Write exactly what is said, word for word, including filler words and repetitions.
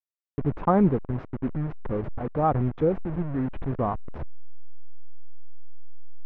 With the time difference to the East Coast, I got him just as he reached his office.